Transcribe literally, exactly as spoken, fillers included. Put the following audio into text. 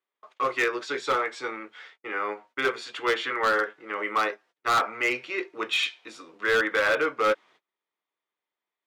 okay, it looks like Sonic's in, you know, a bit of a situation where, you know, he might not make it, which is very bad, but